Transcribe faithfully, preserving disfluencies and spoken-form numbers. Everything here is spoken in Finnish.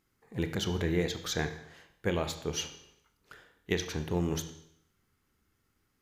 Eli suhde Jeesukseen, pelastus, Jeesuksen tunnustus,